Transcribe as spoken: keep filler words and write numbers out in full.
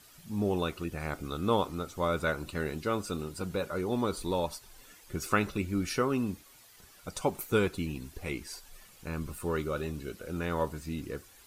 more likely to happen than not, and that's why I was out in Kerryon Johnson, and it's a bet I almost lost, because frankly he was showing a top thirteen pace um, before he got injured, and now obviously if